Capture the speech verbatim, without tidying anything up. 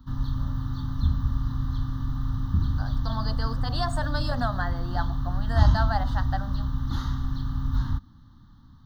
Como que te gustaría ser medio nómade, digamos, como ir de acá para allá, estar un tiempo.